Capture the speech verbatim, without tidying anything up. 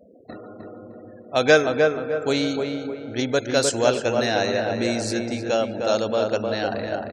अगर अगर कोई गीबत का सवाल करने आया, बेइज्जती का मुतालबा करने आया